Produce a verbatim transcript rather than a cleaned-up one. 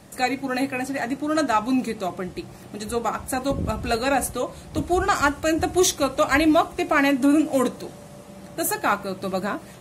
पिचकारी पूर्ण हे करण्यासाठी आधी पूर्ण दाबून घेतो आपण ती, म्हणजे जो मागचा तो प्लगर असतो तो पूर्ण आतपर्यंत पुश करतो आणि मग ते पाण्यात धरून ओढतो. तसं का करतो बघा.